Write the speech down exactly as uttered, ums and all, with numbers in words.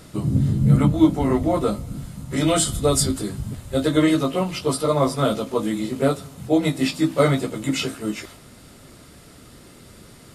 И в любую пору года приносят туда цветы. Это говорит о том, что страна знает о подвиге ребят, помнит и чтит память о погибших летчиках.